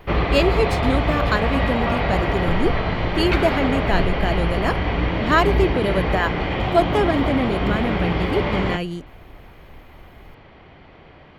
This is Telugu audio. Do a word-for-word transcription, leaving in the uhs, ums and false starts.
ఎన్హెచ్ నూట అరవై తొమ్మిది పరిధిలోని తీర్థహళ్లి తాలూకాలో గల భారతీపుర వద్ద కొత్త వంతెన నిర్మాణం వంటివి ఉన్నాయి.